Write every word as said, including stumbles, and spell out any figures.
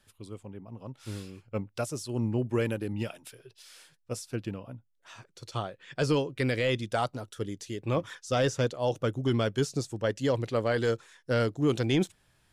Friseur von dem anderen. Mhm. Ähm, das ist so ein No-Brainer, der mir einfällt. Was fällt dir noch ein? Total. Also generell die Datenaktualität, ne? Sei es halt auch bei Google My Business, wobei die auch mittlerweile äh, Google Unternehmens